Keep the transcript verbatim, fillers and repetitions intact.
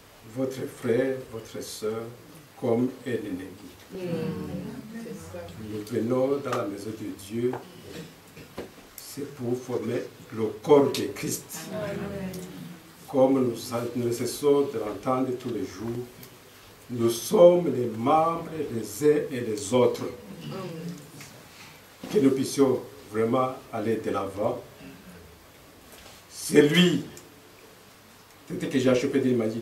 votre frère, votre sœur, comme est l'ennemi. Mmh. Nous venons dans la maison de Dieu, c'est pour former le corps de Christ. Amen. Comme nous, nous cessons de l'entendre tous les jours, nous sommes les membres les uns et les autres. Que nous puissions vraiment aller de l'avant. C'est lui, peut-être que j'ai acheté d'une magie,